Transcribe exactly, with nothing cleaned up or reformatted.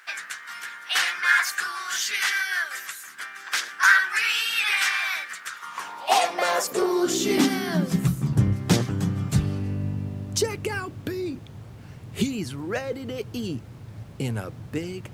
In my school shoes, I'm reading. In my school shoes. Check out Pete. He's ready to eat in a big